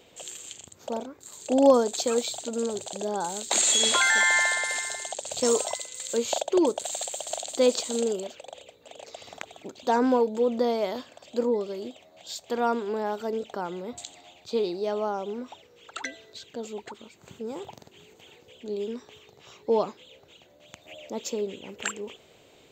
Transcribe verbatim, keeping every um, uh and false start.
О, це ось тут, да. Це ось тут. Теча мир. Там буде другий з трьома огоньками. Це я вам скажу просто. Ні? Блін. О, на чей нападу.